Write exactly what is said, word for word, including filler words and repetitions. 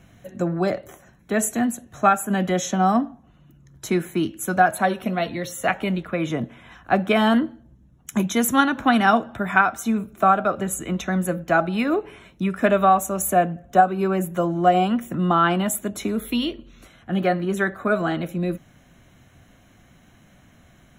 the width distance plus an additional two feet. So that's how you can write your second equation. Again, I just want to point out, perhaps you thought about this in terms of W. You could have also said W is the length minus the two feet. And again, these are equivalent. If you move